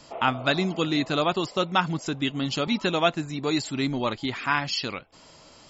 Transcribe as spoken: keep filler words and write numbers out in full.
اولین قله تلاوت استاد محمود صدیق منشاوی، تلاوت زیبای سوره مبارکه حشر.